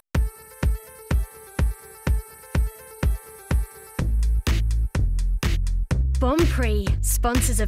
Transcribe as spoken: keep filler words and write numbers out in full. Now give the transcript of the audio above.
Bonprix, sponsors of